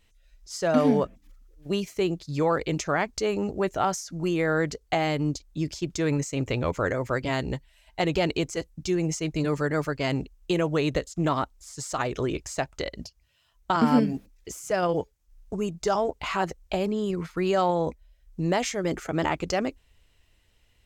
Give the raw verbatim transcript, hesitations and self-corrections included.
So we think you're interacting with us weird, and you keep doing the same thing over and over again. And again, it's doing the same thing over and over again in a way that's not societally accepted. Um, mm-hmm. So we don't have any real measurement from an academic